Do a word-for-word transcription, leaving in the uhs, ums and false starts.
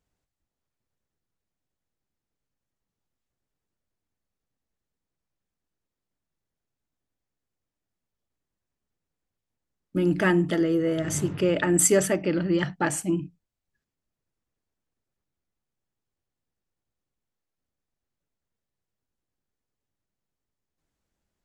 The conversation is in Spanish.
Me encanta la idea, así que ansiosa que los días pasen.